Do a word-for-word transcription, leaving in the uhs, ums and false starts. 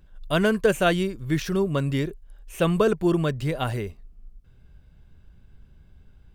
अनंतसायी विष्णू मंदिर संबलपूरमध्ये आहे.